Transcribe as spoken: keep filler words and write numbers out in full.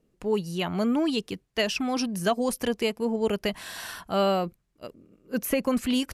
по Ємену, які теж можуть загострити, як ви говорите, цей конфлікт.